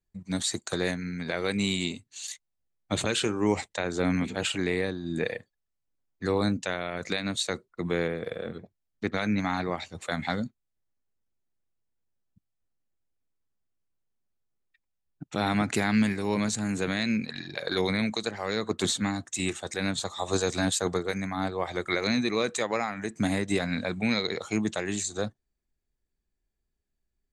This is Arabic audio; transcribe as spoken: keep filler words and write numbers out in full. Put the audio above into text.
نفس الكلام الأغاني ما فيهاش الروح بتاع زمان، ما فيهاش اللي هي ال- اللي هو أنت هتلاقي نفسك ب... بتغني معاها لوحدك، فاهم حاجة؟ فاهمك يا عم، اللي هو مثلا زمان ال- الأغنية من كتر حواليها كنت بتسمعها كتير، فتلاقي نفسك حافظها، هتلاقي نفسك بتغني معاها لوحدك. الأغاني دلوقتي عبارة عن رتم هادي، يعني الألبوم الأخير بتاع ليجيس ده